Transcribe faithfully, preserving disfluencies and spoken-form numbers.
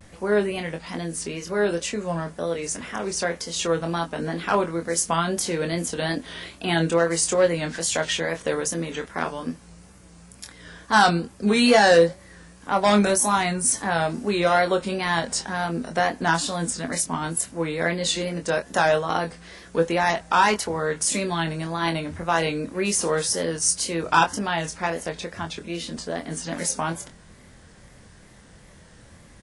Where are the interdependencies? Where are the true vulnerabilities? And how do we start to shore them up? And then how would we respond to an incident and or restore the infrastructure if there was a major problem? Um, we, uh, along those lines, um, we are looking at um, that national incident response. We are initiating the di dialogue with the eye, eye toward streamlining and aligning and providing resources to optimize private sector contribution to that incident response.